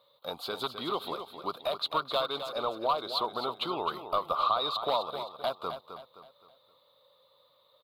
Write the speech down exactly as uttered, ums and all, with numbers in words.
and says it beautifully, with expert guidance and a wide assortment of jewelry of the highest quality at the